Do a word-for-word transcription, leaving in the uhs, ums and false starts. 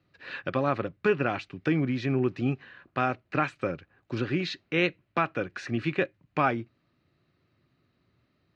A palavra padrasto tem origem no latim patraster, cuja raiz é pater, que significa pai.